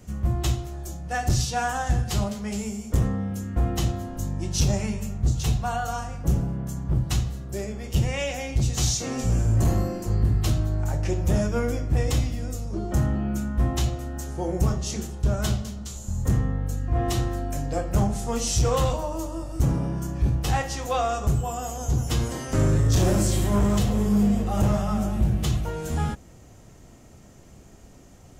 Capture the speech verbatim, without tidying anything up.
that shines on me. You changed my life, baby, can't you see? I could never repay you for what you've done, and I know for sure that you are the one. Just for who you are.